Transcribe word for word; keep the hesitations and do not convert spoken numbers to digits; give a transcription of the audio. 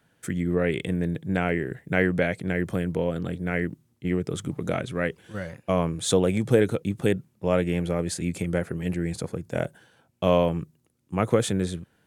for you, right? And then now you're now you're back and now you're playing ball and like now you're you're with those group of guys, right? Right. Um. So like you played a you played a lot of games. Obviously, you came back from injury and stuff like that. Um. My question is,